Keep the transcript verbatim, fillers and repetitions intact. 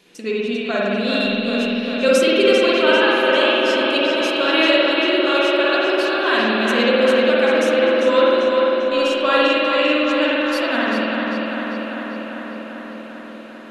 Esse veículo de quadrinhos. Eu sei que depois lá na frente tem uma história individual de cada personagem, mas aí depois fica a cabeceira toda e escolhe de cada personagem.